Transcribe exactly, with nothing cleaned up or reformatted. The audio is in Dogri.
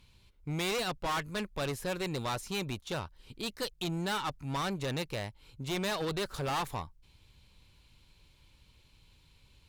मेरे अपार्टमैंट परिसर दे निवासियें बिच्चा इक इन्ना अपमानजनक ऐ जे में ओह्दे खलाफ आं।